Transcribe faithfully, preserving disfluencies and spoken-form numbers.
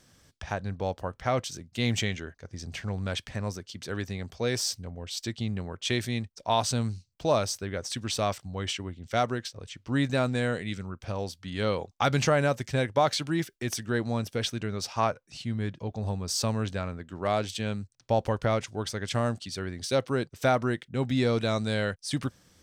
Patented Ballpark pouch is a game changer. Got these internal mesh panels that keeps everything in place. No more sticking, no more chafing. It's awesome. Plus, they've got super soft, moisture-wicking fabrics that let you breathe down there and even repels B O. I've been trying out the Kinetic Boxer Brief. It's a great one, especially during those hot, humid Oklahoma summers down in the garage gym. The Ballpark pouch works like a charm, keeps everything separate. The fabric, no B O down there. Super